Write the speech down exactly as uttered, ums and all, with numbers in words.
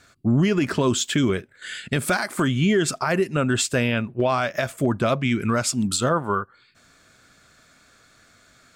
really close to it. In fact, for years, I didn't understand why F four W and Wrestling Observer